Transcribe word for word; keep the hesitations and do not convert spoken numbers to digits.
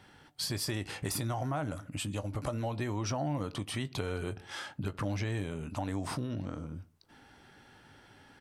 C'est, c'est, et c'est normal. Je veux dire, on peut pas demander aux gens euh, tout de suite euh, de plonger euh, dans les hauts fonds. Euh,